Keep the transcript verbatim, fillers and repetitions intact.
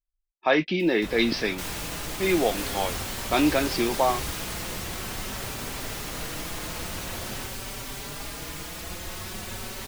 喺堅尼地城希皇台等緊小巴。